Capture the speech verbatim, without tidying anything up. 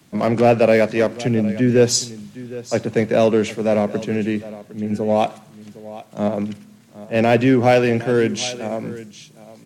I'm glad that I got the opportunity to do this. I'd like to thank the elders for that opportunity. It means a lot. Um, and I do highly encourage um,